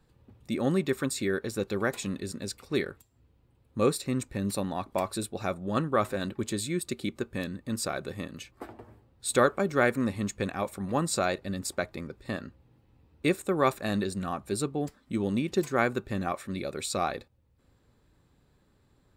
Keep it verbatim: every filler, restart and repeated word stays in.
The only difference here is that direction isn't as clear. Most hinge pins on lockboxes will have one rough end which is used to keep the pin inside the hinge. Start by driving the hinge pin out from one side and inspecting the pin. If the rough end is not visible, you will need to drive the pin out from the other side.